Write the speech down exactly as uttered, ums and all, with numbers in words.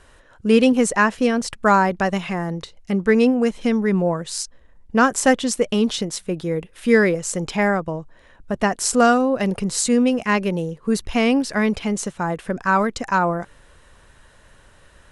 leading his affianced bride by the hand, and bringing with him remorse, not such as the ancients figured, furious and terrible, but that slow and consuming agony whose pangs are intensified from hour to hour